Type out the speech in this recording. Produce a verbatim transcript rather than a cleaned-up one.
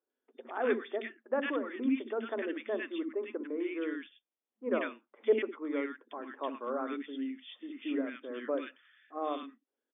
If I would, that, that's where at least it does kind of make sense. You would think the majors, you know, typically are, are tougher. Obviously, you see shootouts there, but um,